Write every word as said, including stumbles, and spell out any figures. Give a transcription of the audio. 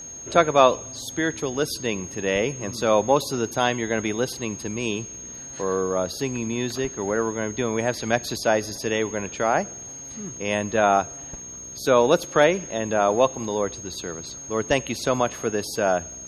We talk about spiritual listening today, and so most of the time you're going to be listening to me or uh, singing music or whatever we're going to be doing. We have some exercises today we're going to try. And uh, so let's pray and uh, welcome the Lord to the service. Lord, thank you so much for this uh,